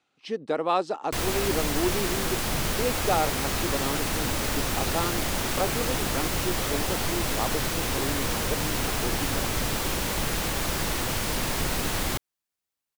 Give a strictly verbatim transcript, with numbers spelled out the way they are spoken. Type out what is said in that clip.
چھِ دروازٕ اژوُنُے رنگولی ہٕنٛدِ پیچدار نقشہٕ بناونس منٛز مشکل آسان، پرٛجوُلِت رنٛگ چھِ صورتس سۭتۍ وابستہٕ عروٗنی رنٛگن ہٕنٛز عکٲسی کران۔